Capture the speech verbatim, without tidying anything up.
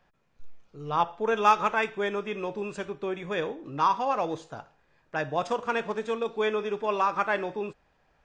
লাভপুরের লাঘাটায় কুয়ে নদীর নতুন সেতু তৈরি হয়েও না হওয়ার অবস্থা। প্রায় বছর খানেক হতে চলল কুয়ে নদীর উপর লাঘাটায় নতুন